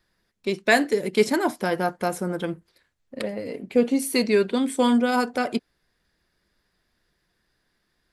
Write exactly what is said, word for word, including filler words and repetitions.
Geç, ben de, geçen haftaydı hatta sanırım. Ee, kötü hissediyordum. Sonra hatta